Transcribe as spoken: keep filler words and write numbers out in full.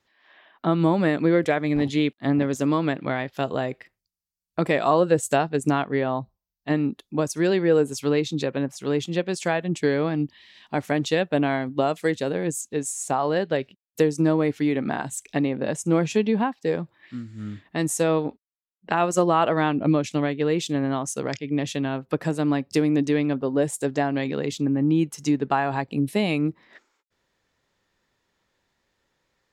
a moment. We were driving in the Jeep, and there was a moment where I felt like, okay, all of this stuff is not real. And what's really real is this relationship. And if this relationship is tried and true, and our friendship and our love for each other is is solid, like there's no way for you to mask any of this, nor should you have to. Mm-hmm. And so that was a lot around emotional regulation, and then also recognition of, because I'm like doing the doing of the list of down regulation and the need to do the biohacking thing,